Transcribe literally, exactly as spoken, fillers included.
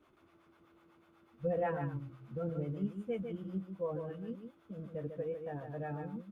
Bram, donde dice Billy Connolly interpreta a Bram